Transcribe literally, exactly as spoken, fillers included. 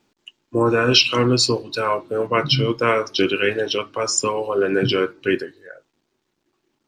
مادرش قبل سقوط هواپیما بچه رو در جلیقه نجات بسته و حالا نجات پیدا کرده.